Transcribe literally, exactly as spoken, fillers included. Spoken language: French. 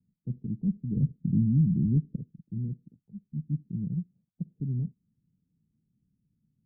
parce qu'elle considère qu'il existe des obstacles de nature constitutionnelle absolument